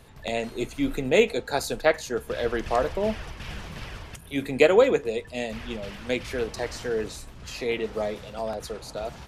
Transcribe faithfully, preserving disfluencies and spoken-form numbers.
And if you can make a custom texture for every particle, you can get away with it, and you know, make sure the texture is shaded right and all that sort of stuff.